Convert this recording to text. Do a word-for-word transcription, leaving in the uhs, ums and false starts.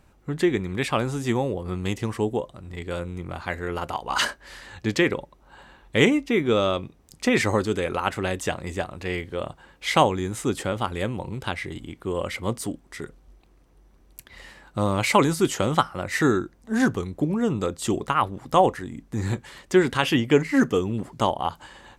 说这个你们这少林寺气功我们没听说过，那个你们还是拉倒吧，就这种。哎，这个这时候就得拉出来讲一讲这个少林寺拳法联盟它是一个什么组织。呃，少林寺拳法呢是日本公认的九大武道之一，就是它是一个日本武道啊。